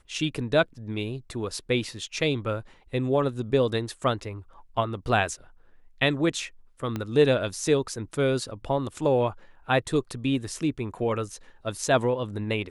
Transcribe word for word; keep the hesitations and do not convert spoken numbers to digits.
She conducted me to a spacious chamber in one of the buildings fronting on the plaza, and which, from the litter of silks and furs upon the floor, I took to be the sleeping quarters of several of the native